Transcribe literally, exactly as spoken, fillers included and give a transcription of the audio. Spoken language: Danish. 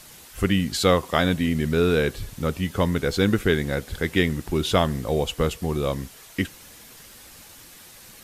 Fordi så regner de egentlig med, at når de kommer med deres anbefalinger, at regeringen vil bryde sammen over spørgsmålet om